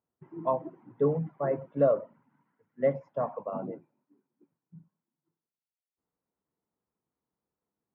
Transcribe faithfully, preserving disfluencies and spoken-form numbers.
of Don't Fight Club. Let's talk about it.